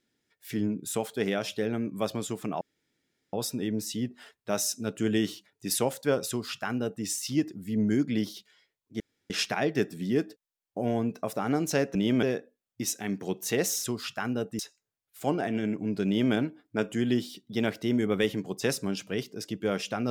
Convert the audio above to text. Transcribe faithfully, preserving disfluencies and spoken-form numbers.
vielen Softwareherstellern, was man so von außen eben sieht, dass natürlich die Software so standardisiert wie möglich gestaltet wird und auf der anderen Seite ist ein Prozess so standardisiert von einem Unternehmen, natürlich je nachdem, über welchen Prozess man spricht. Es gibt ja Standard